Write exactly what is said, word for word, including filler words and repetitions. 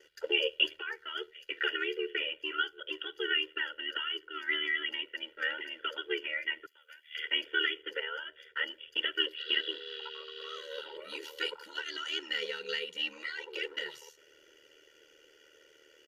Okay, he sparkles. He's got an amazing face. He loves, he's lovely when he smiles. And his eyes go really, really nice when he smiles. And he's got lovely hair down to Bella. And he's so nice to Bella. And he doesn't, he doesn't... You fit quite a lot in there, young lady. My goodness.